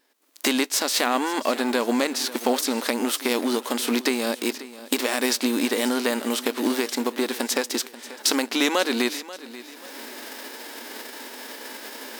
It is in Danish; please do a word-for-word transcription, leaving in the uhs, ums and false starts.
det lidt tager charmen og den der romantiske forestilling omkring, nu skal jeg ud og konsolidere et, et hverdagsliv i et andet land, og nu skal jeg på udveksling, hvor bliver det fantastisk. Så man glemmer det lidt.